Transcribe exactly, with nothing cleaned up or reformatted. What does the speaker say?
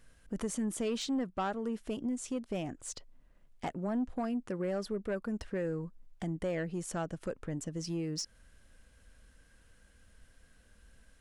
With a sensation of bodily faintness he advanced. At one point the rails were broken through, and there he saw the footprints of his ewes.